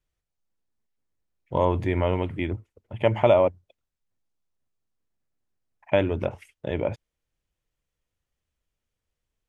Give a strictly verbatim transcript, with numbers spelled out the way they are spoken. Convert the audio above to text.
واو، دي معلومة جديدة. كام حلقة ولا؟ حلو ده. يبقى